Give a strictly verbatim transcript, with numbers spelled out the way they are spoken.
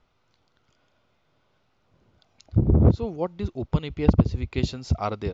So what these open A P I specifications are there?